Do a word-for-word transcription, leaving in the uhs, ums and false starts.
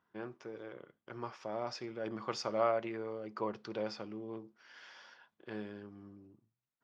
Gente, es más fácil, hay mejor salario, hay cobertura de salud. em,